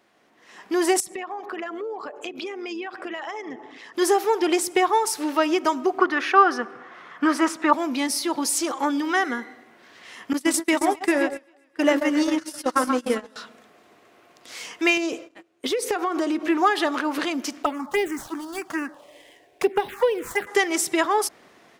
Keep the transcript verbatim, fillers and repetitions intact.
Nous espérons que l'amour est bien meilleur que la haine. Nous avons de l'espérance, vous voyez, dans beaucoup de choses. Nous espérons bien sûr aussi en nous-mêmes. Nous espérons que, que l'avenir sera meilleur. Mais juste avant d'aller plus loin, j'aimerais ouvrir une petite parenthèse et souligner que, que parfois une certaine espérance